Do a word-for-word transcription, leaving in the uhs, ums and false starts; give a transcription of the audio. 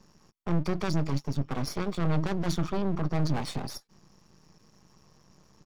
En totes aquestes operacions la unitat va sofrir importants baixes.